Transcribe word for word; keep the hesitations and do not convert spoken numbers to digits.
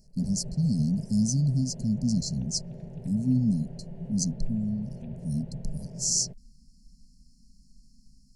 But as plain as in his compositions, every note was a pearl of great price.